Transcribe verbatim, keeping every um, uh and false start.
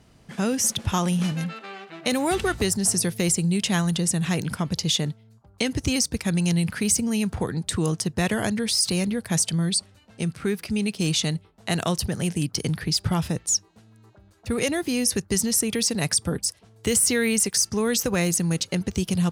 Host Polly Hammond. In a world where businesses are facing new challenges and heightened competition, empathy is becoming an increasingly important tool to better understand your customers, improve communication, and ultimately lead to increased profits. Through interviews with business leaders and experts, this series explores the ways in which empathy can help